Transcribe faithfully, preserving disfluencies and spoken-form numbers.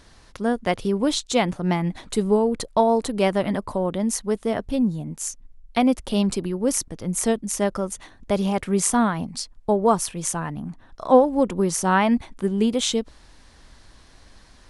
that he wished gentlemen to vote all together in accordance with their opinions, and it came to be whispered in certain circles that he had resigned, or was resigning, or would resign the leadership